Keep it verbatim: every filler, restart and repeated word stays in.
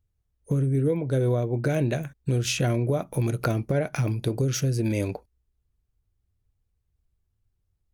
Orubiri rw'omugabe wa Buganda nirushangwa omuri Kampala aha mutwe gw'orushozi Mengo.